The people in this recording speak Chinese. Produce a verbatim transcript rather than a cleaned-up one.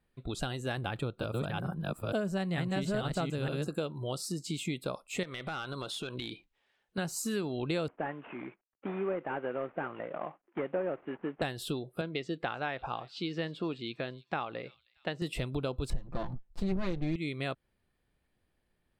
补上一支安打就得分了。二三两局想要到这个这个模式继续走，却没办法那么顺利。那四五六三局第一位打者都上垒哦，也都有实施战术，分别是打带跑、牺牲触击跟盗垒，但是全部都不成功，机会屡屡没有。